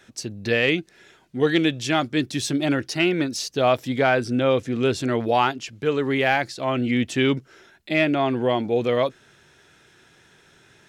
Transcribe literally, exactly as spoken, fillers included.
Today, we're going to jump into some entertainment stuff. You guys know, if you listen or watch, Billy Reacts on YouTube and on Rumble. They're up.